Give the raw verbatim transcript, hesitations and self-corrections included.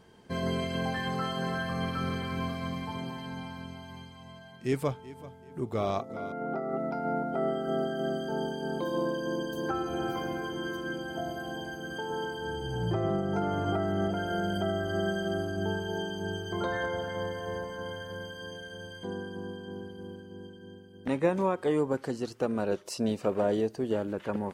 Ifa dhugaa. Nagaan Waaqayyoo bakka jirtan maratti isiniif baay'atu jaallatamoo